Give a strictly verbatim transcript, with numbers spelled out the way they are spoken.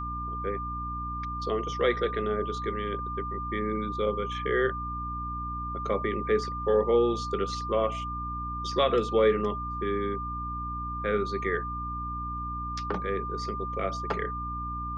Okay, so I'm just right clicking now, just giving you different views of it here. I copied and pasted four holes to the slot. The slot is wide enough to house a gear. Okay, a simple plastic gear.